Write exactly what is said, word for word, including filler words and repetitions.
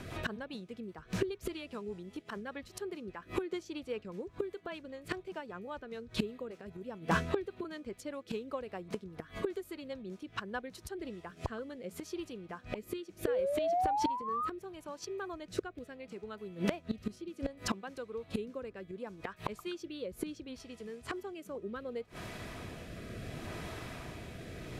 반납이 이득입니다. 플립쓰리의 경우 민팁 반납을 추천드립니다. 홀드 시리즈의 경우 홀드오는 상태가 양호하다면 개인 거래가 유리합니다. 홀드사는 대체로 개인 거래가 이득입니다. 홀드삼는 민팁 반납을 추천드립니다. 다음은 S 시리즈입니다. 에스 이십사, 에스 이십삼 시리즈는 삼성에서 십만 원의 추가 보상을 제공하고 있는데 이 두 시리즈는 전반적으로 개인 거래가 유리합니다. 에스 이십이, 에스 이십일 시리즈는 삼성에서 오만 원의